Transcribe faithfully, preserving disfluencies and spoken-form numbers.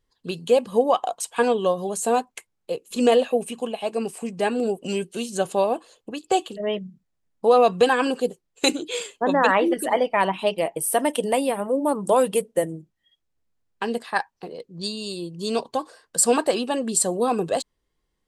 بيتجاب هو سبحان الله، هو السمك فيه ملح وفيه كل حاجه، ما فيهوش دم وما فيهوش زفاره، وبيتاكل. تمام. هو ربنا عامله كده. انا ربنا عايزه عامله كده. اسالك على حاجه، السمك الني عموما ضار جدا. عندك حق. دي دي نقطه. بس هما تقريبا بيسووها ما بقاش